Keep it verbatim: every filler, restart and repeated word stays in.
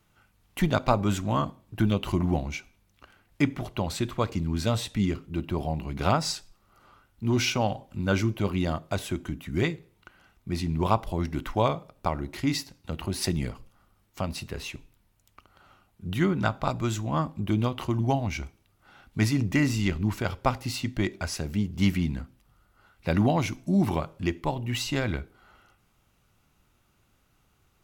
Tu n'as pas besoin de notre louange. Et pourtant, c'est toi qui nous inspires de te rendre grâce. Nos chants n'ajoutent rien à ce que tu es, mais ils nous rapprochent de toi par le Christ, notre Seigneur. » Fin de citation. Dieu n'a pas besoin de notre louange, mais il désire nous faire participer à sa vie divine. La louange ouvre les portes du ciel.